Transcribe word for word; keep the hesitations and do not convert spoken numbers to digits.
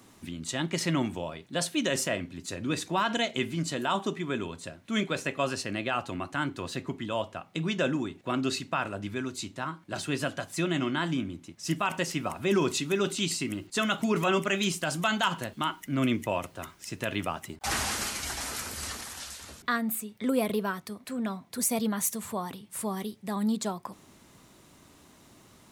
vince anche se non vuoi. La sfida è semplice, due squadre e vince l'auto più veloce. Tu in queste cose sei negato, ma tanto sei copilota e guida lui. Quando si parla di velocità, la sua esaltazione non ha limiti. Si parte e si va, veloci, velocissimi. C'è una curva non prevista, sbandate. Ma non importa, siete arrivati. Anzi, lui è arrivato, tu no, tu sei rimasto fuori, fuori da ogni gioco.